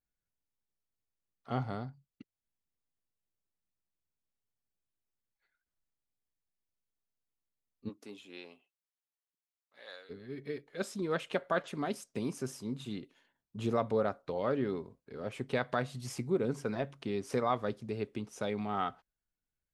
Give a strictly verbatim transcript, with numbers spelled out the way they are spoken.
Aham. Entendi. É, é, é, assim, eu acho que a parte mais tensa, assim, de, de laboratório, eu acho que é a parte de segurança, né? Porque, sei lá, vai que de repente sai uma.